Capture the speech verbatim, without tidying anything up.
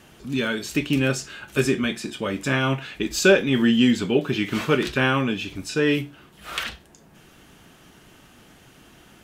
you know, stickiness as it makes its way down. It's certainly reusable because you can put it down, as you can see.